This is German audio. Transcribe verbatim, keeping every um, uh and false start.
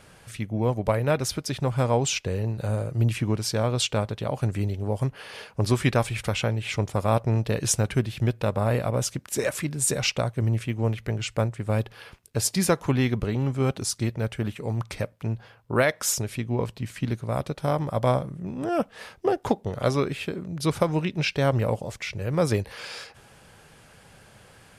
Figur, wobei, na, das wird sich noch herausstellen. Äh, Minifigur des Jahres startet ja auch in wenigen Wochen und so viel darf ich wahrscheinlich schon verraten. Der ist natürlich mit dabei, aber es gibt sehr viele, sehr starke Minifiguren. Ich bin gespannt, wie weit es dieser Kollege bringen wird. Es geht natürlich um Captain Rex, eine Figur, auf die viele gewartet haben, aber na, mal gucken. Also ich, so Favoriten sterben ja auch oft schnell. Mal sehen.